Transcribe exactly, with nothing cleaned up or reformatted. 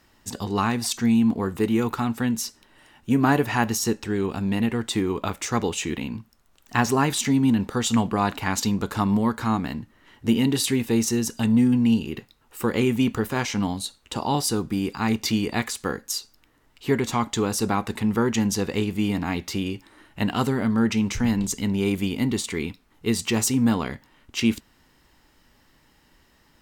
a live stream or video conference, you might have had to sit through a minute or two of troubleshooting. As live streaming and personal broadcasting become more common, the industry faces a new need for A V professionals to also be I T experts. Here to talk to us about the convergence of A V and I T and other emerging trends in the A V industry is Jesse Miller, Chief